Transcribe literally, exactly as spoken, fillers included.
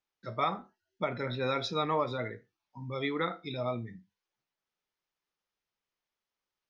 Escapà per traslladar-se de nou a Zagreb, on va viure il·legalment.